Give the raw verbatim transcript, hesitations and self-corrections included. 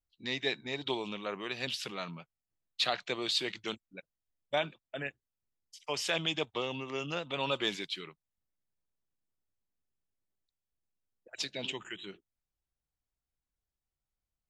Neyde, neyle dolanırlar böyle? Hamsterlar mı? Çarkta böyle sürekli dönerler. Ben hani sosyal medya bağımlılığını ben ona benzetiyorum. Gerçekten çok kötü.